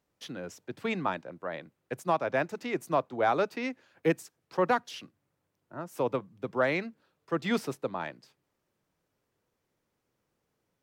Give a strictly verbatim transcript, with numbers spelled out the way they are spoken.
is between mind and brain. It's not identity, it's not duality, it's production. Uh, so the, the brain produces the mind.